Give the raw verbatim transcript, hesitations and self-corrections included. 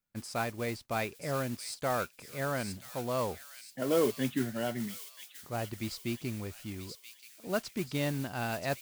and Sideways by Aaron Stark. Aaron, hello. Hello, thank you for having me. Glad to be speaking with you. Let's begin uh, at